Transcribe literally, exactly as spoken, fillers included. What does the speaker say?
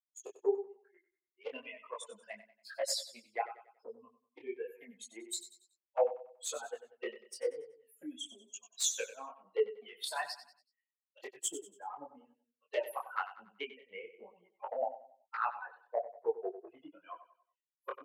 så bogbyen ender med at koste omkring tres milliarder kroner i løbet af flyets levetid. Og så er den, den detalje, at flyets motor er større end den i F seksten, og det betyder, at den larmer mere, og derfor har den del af naboerne i et par år arbejdet hårdt på at få politikerne op.